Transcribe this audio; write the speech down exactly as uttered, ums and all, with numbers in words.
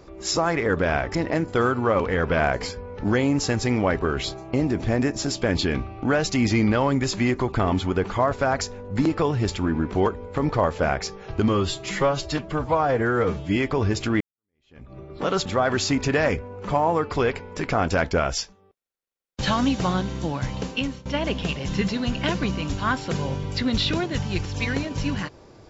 side airbag and, and third row airbags, rain sensing wipers, independent suspension. Rest easy knowing this vehicle comes with a Carfax Vehicle History Report from Carfax, the most trusted provider of vehicle history information. Let us driver's seat today. Call or click to contact us. Tommy Vaughn Ford is dedicated to doing everything possible to ensure that the experience you have